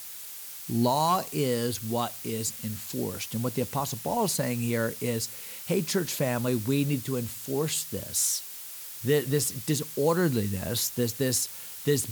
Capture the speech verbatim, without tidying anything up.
Law is what is enforced. And what the Apostle Paul is saying here is, hey, church family, we need to enforce this. This, this disorderliness, this, this, this